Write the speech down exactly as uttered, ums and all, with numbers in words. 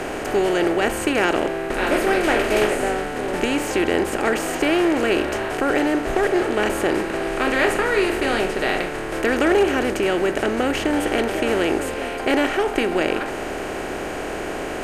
School in West Seattle. This one's my favorite though. These students are staying late for an important lesson. Andres, how are you feeling today? They're learning how to deal with emotions and feelings in a healthy way